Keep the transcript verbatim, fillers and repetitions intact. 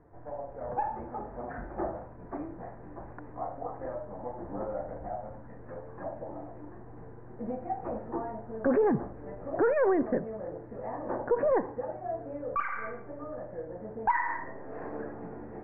Go get him. Go here, Winston. Go get him.